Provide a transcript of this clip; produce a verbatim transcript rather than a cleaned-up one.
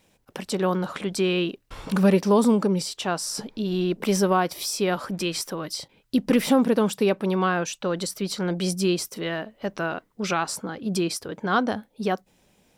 определенных людей говорить лозунгами сейчас и призывать всех действовать. И при всем при том, что я понимаю, что действительно бездействие — это ужасно, и действовать надо, я